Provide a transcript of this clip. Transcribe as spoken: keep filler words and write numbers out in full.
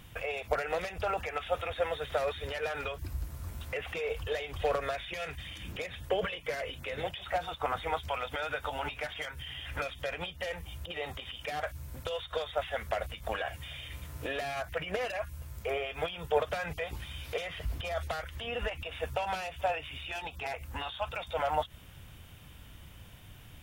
eh, por el momento lo que nosotros hemos estado señalando es que la información que es pública y que en muchos casos conocimos por los medios de comunicación nos permiten identificar dos cosas en particular. La primera, eh, muy importante, es que a partir de que se toma esta decisión y que nosotros tomamos